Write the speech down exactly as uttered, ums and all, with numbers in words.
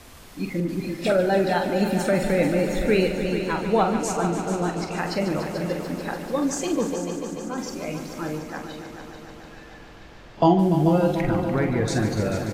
You can you can throw a load at me, you can throw three at me, it's three at me at once, I'm unlikely to catch any of them, but if you catch one single ball, nicely aimed, I will catch. On Word Count Radio Centre.